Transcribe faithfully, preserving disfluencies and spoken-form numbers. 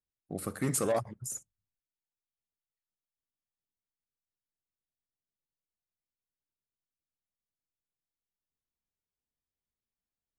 وفاكرين صلاح بس.